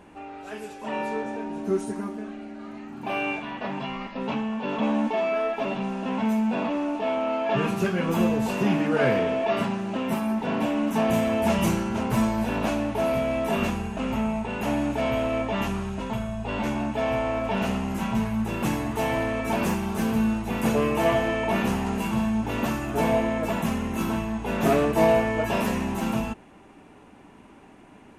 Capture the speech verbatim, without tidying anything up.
Acoustic okay? Here's Timmy with a little Stevie Ray.